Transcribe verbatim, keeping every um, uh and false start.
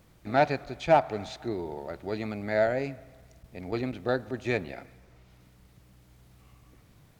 met at the chaplain school at William and Mary in Williamsburg, Virginia.